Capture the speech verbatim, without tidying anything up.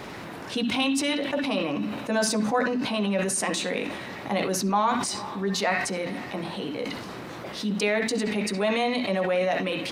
He painted a painting, the most important painting of the century, and it was mocked, rejected, and hated. He dared to depict women in a way that made